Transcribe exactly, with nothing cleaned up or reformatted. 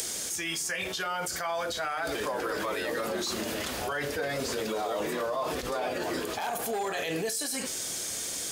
See Saint John's College High. The program, buddy. You're going to do some great things, and uh, we are all glad. Out of Florida, and this is a